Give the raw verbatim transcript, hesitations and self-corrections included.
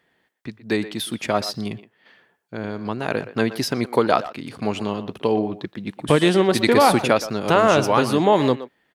під деякі сучасні е, манери. Навіть ті самі колядки, їх можна адаптовувати під якусь По-різному під якесь співати. сучасне Та, аранжування. безумовно.